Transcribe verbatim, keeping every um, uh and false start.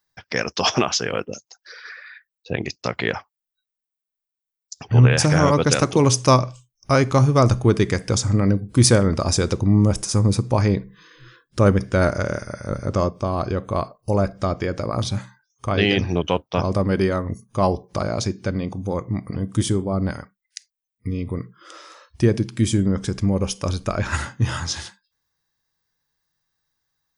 kertomaan asioita, että senkin takia tuli no, sehän oikeastaan kuulostaa aika hyvältä kuitenkin, että jos hän on niin kysellyt niitä asioita, kun mun mielestä se on se pahin toimittaja, tuota, joka olettaa tietävänsä kaiken niin, no totta. valtamedian kautta ja sitten niin kuin voi, niin kysyy vaan ne niin kuin, tietyt kysymykset muodostaa sitä ihan, ihan sen